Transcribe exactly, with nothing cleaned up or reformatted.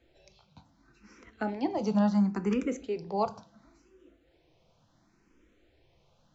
А мне на день рождения подарили скейтборд.